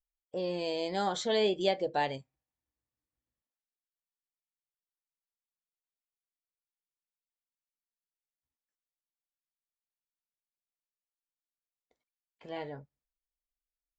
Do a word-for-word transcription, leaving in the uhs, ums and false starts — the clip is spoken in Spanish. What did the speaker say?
Eh, no, yo le diría que pare. Claro.